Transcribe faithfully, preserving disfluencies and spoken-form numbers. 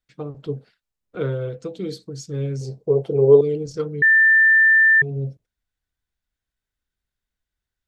De fato, é, tanto o Scorsese quanto o Nolan, eles realmente